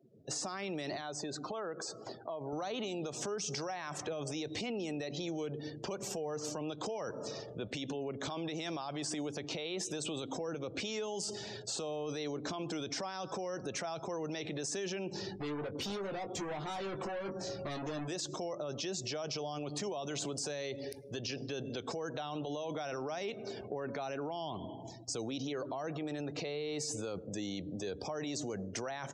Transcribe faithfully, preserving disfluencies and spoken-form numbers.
assignment as his clerks of writing the first draft of the opinion that he would put forth from the court. The people would come to him, obviously, with a case. This was a court of appeals, so they would come through the trial court. The trial court would make a decision. They would appeal it up to a higher court, and then this court, uh, just judge, along with two others, would say the, the, the court down below got it right or it got it wrong. So we'd hear argument in the case. The, the, the parties would draft